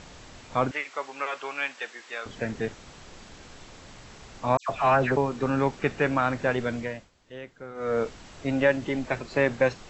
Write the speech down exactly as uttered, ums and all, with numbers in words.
हार्दिक का बुमराह दोनों ने डेब्यू किया उस टाइम पे, और आज वो दोनों लोग कितने महान खिलाड़ी बन गए। एक इंडियन टीम का सबसे बेस्ट